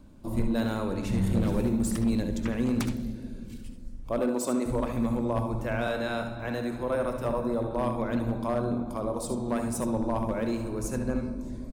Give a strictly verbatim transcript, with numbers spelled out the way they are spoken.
اغفر لنا ولشيخنا وللمسلمين أجمعين. قال المصنف رحمه الله تعالى: عن أبي هريرة رضي الله عنه قال: قال رسول الله صلى الله عليه وسلم: